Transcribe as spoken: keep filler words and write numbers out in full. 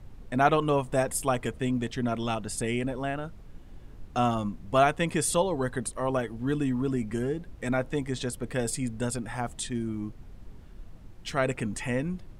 And I don't know if that's like a thing that you're not allowed to say in Atlanta. Um, but I think his solo records are like really, really good. And I think it's just because he doesn't have to try to contend